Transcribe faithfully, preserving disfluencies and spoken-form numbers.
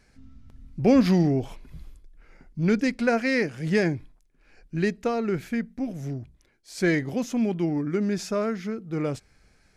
Bonjour. Ne déclarez rien. L'État le fait pour vous. C'est grosso modo le message de la